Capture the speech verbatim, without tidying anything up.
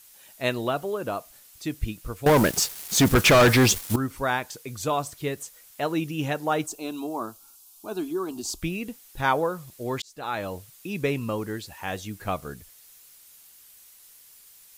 and level it up to peak performance. Superchargers, roof racks, exhaust kits, L E D headlights, and more. Whether you're into speed, power, or style, eBay Motors has you covered.